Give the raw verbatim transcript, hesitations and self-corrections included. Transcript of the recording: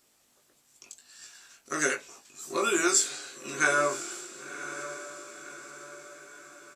Okay, what it is, you have